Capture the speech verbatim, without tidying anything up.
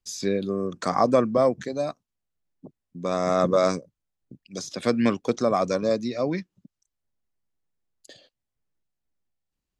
بس ال- كعضل بقى وكده، ب- ب- بستفاد من الكتلة العضلية دي قوي.